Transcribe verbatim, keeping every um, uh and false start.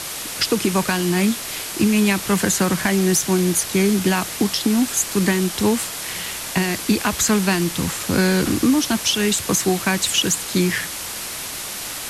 sztuki wokalnej imienia profesor Haliny Słonickiej dla uczniów, studentów i absolwentów. Można przyjść, posłuchać wszystkich